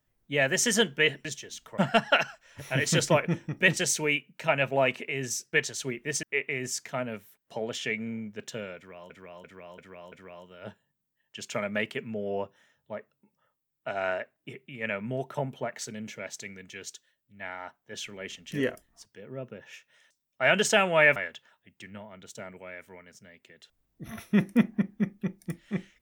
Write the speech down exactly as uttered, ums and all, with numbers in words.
Yeah, this isn't bit. It's just crap, and it's just like bittersweet. Kind of like is bittersweet. This is kind of polishing the turd rather, rather, rather, rather, rather. Just trying to make it more like, uh, you know, more complex and interesting than just nah. This relationship, yeah, it's a bit rubbish. I understand why I've. I do not understand why everyone is naked.